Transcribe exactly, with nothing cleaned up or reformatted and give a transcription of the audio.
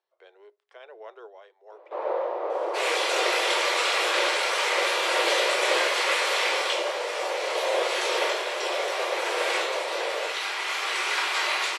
And we kind of wonder why more people...